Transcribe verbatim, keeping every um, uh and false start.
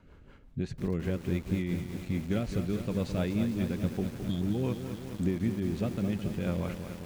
desse projeto aí que, que graças a Deus estava saindo e daqui a pouco pulou devido exatamente até, eu acho,